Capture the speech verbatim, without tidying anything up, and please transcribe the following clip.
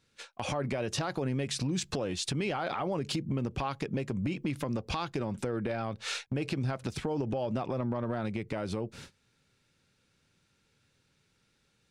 a hard guy to tackle, and he makes loose plays. To me, I, I want to keep him in the pocket, make him beat me from the pocket on third down, make him have to throw the ball, not let him run around and get guys open.